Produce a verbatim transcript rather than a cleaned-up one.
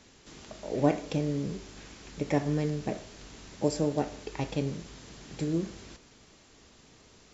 what can the government but also what I can do